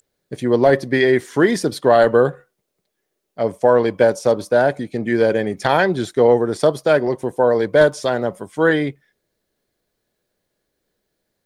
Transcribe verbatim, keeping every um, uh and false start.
If you would like to be a free subscriber of Farley Bets Substack, you can do that anytime. Just go over to Substack, look for Farley Bets, sign up for free.